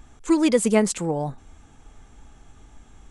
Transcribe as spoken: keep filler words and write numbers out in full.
Fruitly does against rule.